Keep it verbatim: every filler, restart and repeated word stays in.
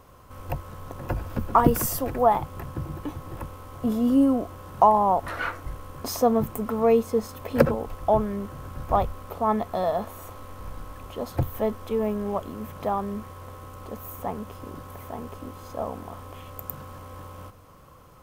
I swear, you are some of the greatest people on, like, planet Earth, just for doing what you've done. Just thank you, thank you so much.